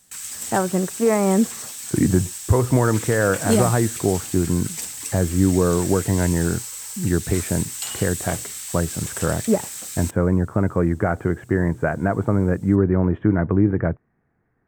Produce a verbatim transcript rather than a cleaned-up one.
That was an experience. So you did postmortem care as yeah. a high school student as you were working on your your patient care tech license, correct? Yes. And so in your clinical, you got to experience that. And that was something that you were the only student, I believe, that got